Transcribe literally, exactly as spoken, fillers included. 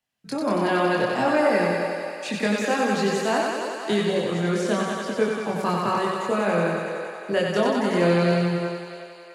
Plutôt, on est là en mode: «Ah ouais, heu, je suis comme ça ou j'ai ça» et bon, je vais aussi un petit peu enfin parler de poids, heu, là-dedans mais heu